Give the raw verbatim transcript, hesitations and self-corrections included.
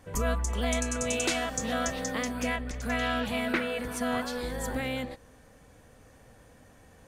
Brooklyn, we up north. I got the crown, hand me the torch. Spraying